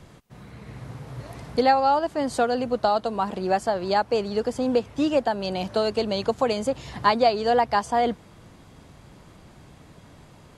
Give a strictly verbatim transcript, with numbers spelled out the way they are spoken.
El abogado defensor del diputado Tomás Rivas había pedido que se investigue también esto de que el médico forense haya ido a la casa del